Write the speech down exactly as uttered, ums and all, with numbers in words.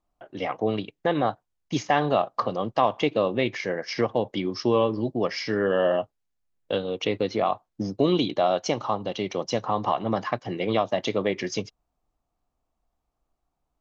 两公里。那么第三个可能到这个位置之后，比如说如果是呃这个叫五公里的健康的这种健康跑，那么它肯定要在这个位置进行